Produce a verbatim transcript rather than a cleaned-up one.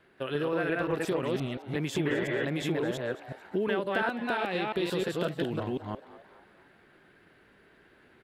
Le devo dare le proporzioni? Le misure? Le misure? uno e ottanta e peso settantuno.